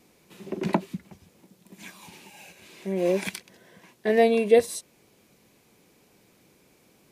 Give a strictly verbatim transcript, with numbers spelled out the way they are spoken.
There it is. And then you just